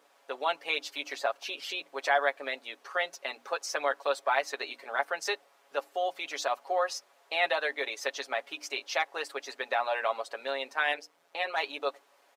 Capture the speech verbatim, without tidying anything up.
the one-page Future Self cheat sheet, which I recommend you print and put somewhere close by so that you can reference it, the full Future Self course, and other goodies such as my Peak State checklist, which has been downloaded almost a million times, and my ebook,